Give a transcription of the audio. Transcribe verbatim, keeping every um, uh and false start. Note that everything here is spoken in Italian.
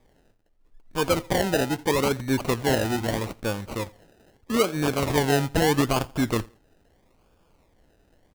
poter prendere tutte le reti di sto gioco con lo Spencer. Io gli darei un po' di partito